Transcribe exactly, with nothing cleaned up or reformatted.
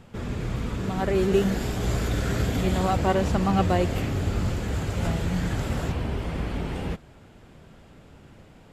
Mga railing ginawa para sa mga bike.